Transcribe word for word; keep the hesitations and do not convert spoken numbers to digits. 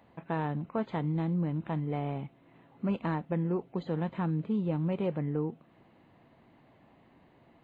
อาการก็ฉันนั้นเหมือนกันแลไม่อาจบรรลุกุศลธรรมที่ยังไม่ได้บรรลุ